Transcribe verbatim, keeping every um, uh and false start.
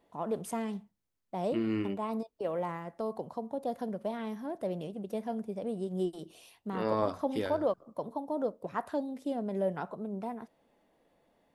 có điểm sai. Đấy, thành Ừ. ra như kiểu là tôi cũng không có chơi thân được với ai hết, tại vì nếu như bị chơi thân thì sẽ bị dị nghị, mà cũng Ờ, không có dạ. được cũng không có được quá thân khi mà mình lời nói của mình ra nó